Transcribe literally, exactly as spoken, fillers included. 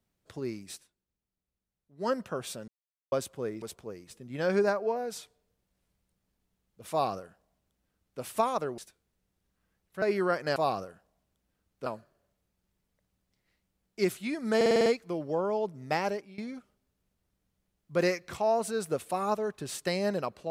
pleased. One person was pleased, was pleased. And do you know who that was? The Father. The Father was. I'll tell you right now, Father. Though, if you make the world mad at you, but it causes the Father to stand and applaud